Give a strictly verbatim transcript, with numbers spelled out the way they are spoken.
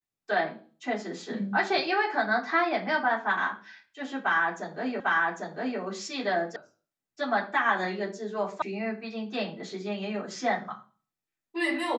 对，确实是，而嗯且因为可能他也没有办法，就是把整个游把整个游戏的这这么大的一个制作放进去，因为毕竟电影的时间也有限嘛。对，没有